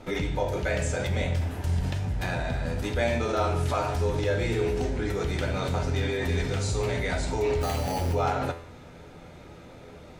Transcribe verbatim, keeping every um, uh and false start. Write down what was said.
L'hip hop pensa di me, eh, dipendo dal fatto di avere un pubblico, dipendo dal fatto di avere delle persone che ascoltano o guardano.